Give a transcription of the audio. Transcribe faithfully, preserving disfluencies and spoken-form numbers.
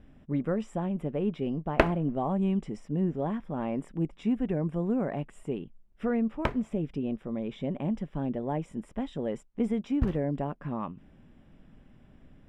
Reverse signs of aging by adding volume to smooth laugh lines with Juvederm Volure X C. For important safety information and to find a licensed specialist, visit Juvederm dot com.